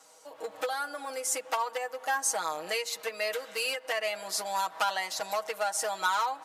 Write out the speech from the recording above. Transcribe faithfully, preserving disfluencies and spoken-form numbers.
O Plano Municipal de Educação. Neste primeiro dia teremos uma palestra motivacional